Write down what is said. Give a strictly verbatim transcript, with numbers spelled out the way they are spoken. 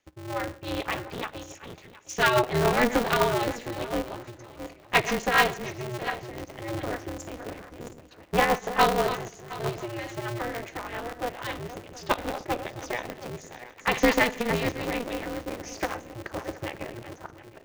for the I D S. So, in the words of Alois from the book, exercise makes sessions and endorphins increase. Yes, Alois is using this in a partner trial, but I'm it's talking about coping strategies. Exercise can be a great way to reduce stress and cause negative mental